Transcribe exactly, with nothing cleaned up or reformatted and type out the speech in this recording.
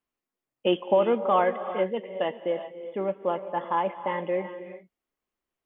A quarter guard is expected to reflect the high standards